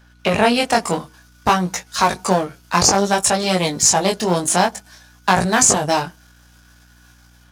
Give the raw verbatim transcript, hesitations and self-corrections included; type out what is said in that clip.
Erraietako punk hardcore asaldatzailearen zaletuontzat arnasa da.